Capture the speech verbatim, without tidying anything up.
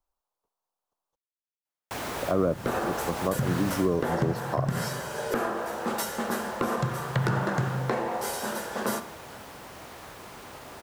Arab, which was not unusual in those parts.